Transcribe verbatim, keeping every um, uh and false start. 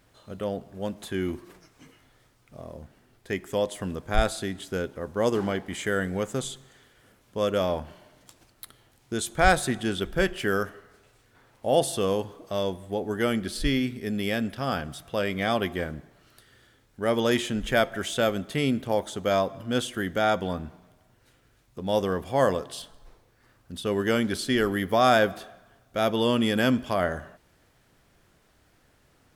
I don't want to uh, take thoughts from the passage that our brother might be sharing with us, but uh, this passage is a picture also of what we're going to see in the end times playing out again. Revelation chapter seventeen talks about Mystery Babylon, the mother of harlots. And so we're going to see a revived Babylonian Empire.